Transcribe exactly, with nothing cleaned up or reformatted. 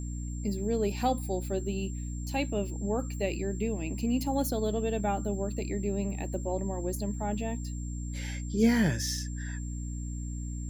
is really helpful for the type of work that you're doing. Can you tell us a little bit about the work that you're doing at the Baltimore Wisdom Project? Yes.